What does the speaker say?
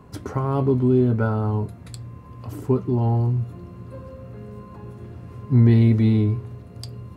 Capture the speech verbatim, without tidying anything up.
It's probably about a foot long, maybe